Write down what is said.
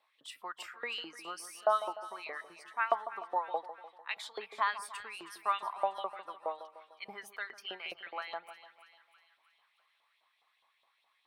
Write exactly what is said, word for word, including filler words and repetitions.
for trees was so clear. He's traveled the world, actually has trees from all over the world in his thirteen acre land.